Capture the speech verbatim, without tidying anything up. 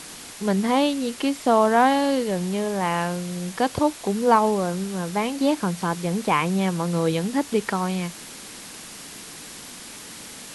Mình thấy như cái show đó gần như là kết thúc cũng lâu rồi mà bán vé concert vẫn chạy nha, mọi người vẫn thích đi coi nha.